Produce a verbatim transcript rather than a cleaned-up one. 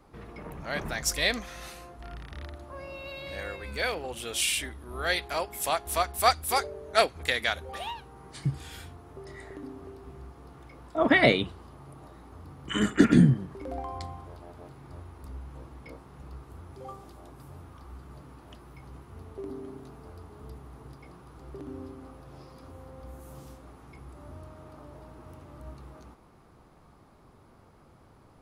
Alright, thanks, game. There we go. We'll just shoot right... Oh, fuck, fuck, fuck, fuck! Oh, okay, I got it. Oh, hey!